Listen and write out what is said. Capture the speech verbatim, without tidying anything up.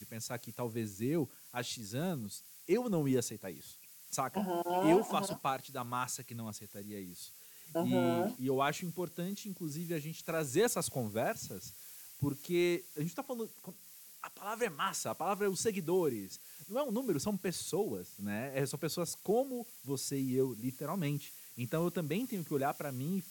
De pensar que talvez eu, há X anos, eu não ia aceitar isso, saca? Uhum, eu faço uhum. parte da massa que não aceitaria isso. Uhum. E, e eu acho importante, inclusive, a gente trazer essas conversas, porque a gente tá falando... A palavra é massa, a palavra é os seguidores. Não é um número, são pessoas, né? É, são pessoas como você e eu, literalmente. Então, eu também tenho que olhar para mim